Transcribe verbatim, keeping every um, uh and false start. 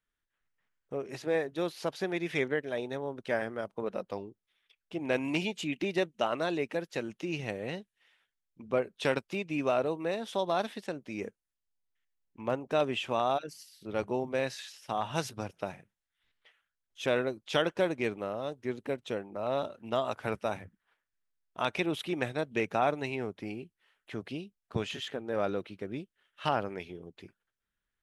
तो इसमें जो सबसे मेरी फेवरेट लाइन है वो क्या है, मैं आपको बताता हूँ कि नन्ही चींटी जब दाना लेकर चलती है, ब- चढ़ती दीवारों में सौ बार फिसलती है, मन का विश्वास रगों में साहस भरता है, चढ़ चढ़कर गिरना, गिरकर चढ़ना ना अखरता है, आखिर उसकी मेहनत बेकार नहीं होती, क्योंकि कोशिश करने वालों की कभी हार नहीं होती।